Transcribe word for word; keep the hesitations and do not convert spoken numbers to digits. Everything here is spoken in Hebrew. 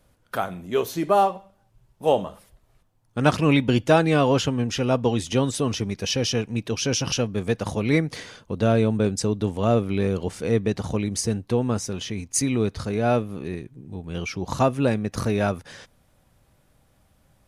כאן יוסי בר, רומא. אנחנו לבריטניה, ראש הממשלה בוריס ג'ונסון שמתאושש עכשיו בבית החולים, הודע היום באמצעות דובריו לרופאי בית החולים סנט תומאס על שהצילו את חייו, הוא אומר שהוא חב להם את חייו.